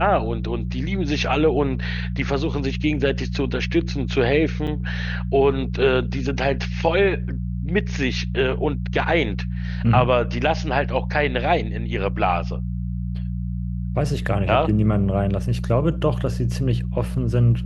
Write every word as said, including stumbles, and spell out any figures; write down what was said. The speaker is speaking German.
Ah, und, und die lieben sich alle und die versuchen sich gegenseitig zu unterstützen, zu helfen und äh, die sind halt voll mit sich äh, und geeint. Mhm. Aber die lassen halt auch keinen rein in ihre Blase. Weiß ich gar nicht, ob die Ja? niemanden reinlassen. Ich glaube doch, dass sie ziemlich offen sind,